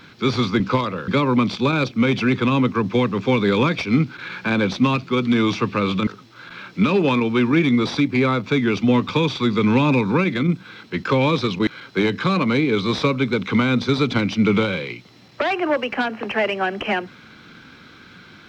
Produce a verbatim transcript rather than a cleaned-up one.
This is the Carter government's last major economic report before the election, and it's not good news for President. No one will be reading the C P I figures more closely than Ronald Reagan because, as we, the economy is the subject that commands his attention today. Reagan will be concentrating on camp.